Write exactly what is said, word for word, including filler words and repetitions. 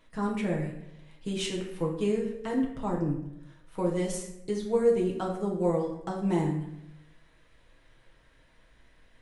contrary, he should forgive and pardon, for this is worthy of the world of man.